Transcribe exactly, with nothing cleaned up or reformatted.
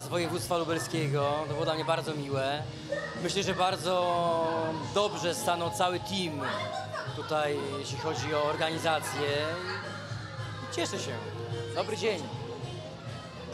z województwa lubelskiego. To było dla mnie bardzo miłe. Myślę, że bardzo dobrze stanął cały team tutaj, jeśli chodzi o organizację. Cieszę się. Dobry dzień.